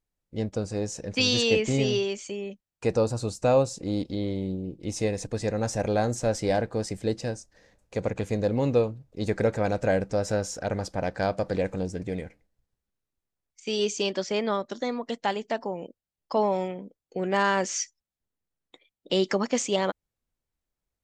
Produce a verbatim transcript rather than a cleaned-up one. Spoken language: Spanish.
Y entonces, entonces Sí, disquetín, sí, sí. que todos asustados y, y, y se, se pusieron a hacer lanzas y arcos y flechas, que porque el fin del mundo. Y yo creo que van a traer todas esas armas para acá para pelear con los del Junior. Sí, sí, entonces nosotros tenemos que estar lista con, con unas, eh, ¿cómo es que se llama?